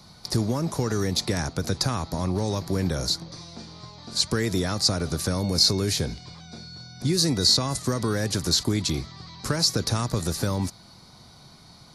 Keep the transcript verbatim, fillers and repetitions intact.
to one quarter inch gap at the top on roll-up windows. Spray the outside of the film with solution. Using the soft rubber edge of the squeegee, press the top of the film